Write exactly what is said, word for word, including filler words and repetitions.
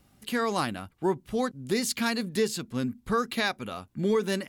Carolina report this kind of discipline per capita more than